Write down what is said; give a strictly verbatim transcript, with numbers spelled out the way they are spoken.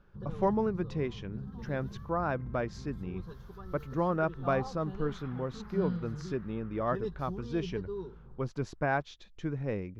A formal invitation, transcribed by Sidney, but drawn up by some person more skilled than Sidney in the art of composition, was dispatched to The Hague.